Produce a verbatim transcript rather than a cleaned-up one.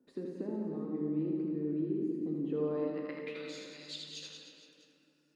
Sister Marguerite Louise enjoyed a close relationship.